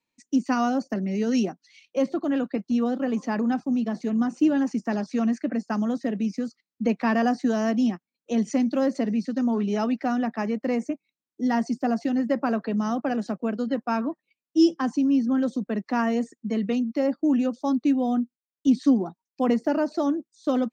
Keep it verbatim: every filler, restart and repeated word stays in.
y sábado hasta el mediodía. Esto con el objetivo de realizar una fumigación masiva en las instalaciones que prestamos los servicios de cara a la ciudadanía. El Centro de Servicios de Movilidad ubicado en la calle trece, las instalaciones de Palo Quemado para los acuerdos de pago y asimismo en los supercades del veinte de julio, Fontibón y Suba. Por esta razón, solo